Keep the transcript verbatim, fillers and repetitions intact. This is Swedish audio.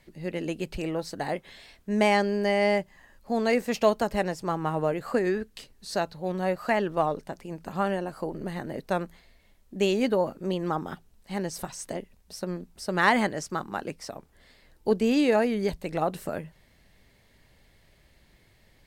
hur det ligger till och sådär. Men eh, hon har ju förstått att hennes mamma har varit sjuk. Så att hon har ju själv valt att inte ha en relation med henne. Utan det är ju då min mamma, hennes faster, som, som är hennes mamma liksom. Och det är jag ju jätteglad för.